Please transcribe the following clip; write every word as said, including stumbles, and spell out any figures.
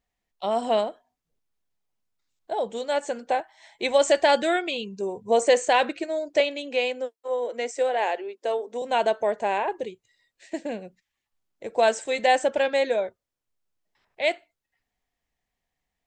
Aham. Não, do nada você não tá. E você tá dormindo. Você sabe que não tem ninguém no- nesse horário. Então, do nada a porta abre. Eu quase fui dessa pra melhor. E-